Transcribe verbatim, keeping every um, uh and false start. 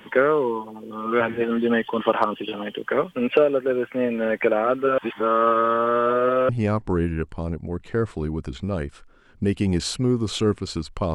وعندنا ديما يكون فرحان في جامعته إن شاء الله ثلاث سنين كالعادة. He operated upon it more carefully with his knife, making as smooth a surface as possible.